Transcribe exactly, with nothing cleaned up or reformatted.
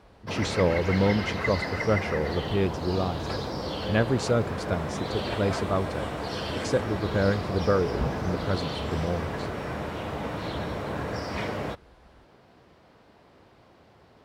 She saw, the moment she crossed the threshold, appeared to be life. In every circumstance that took place about her, except the preparing for the burial and the presence of the mourners.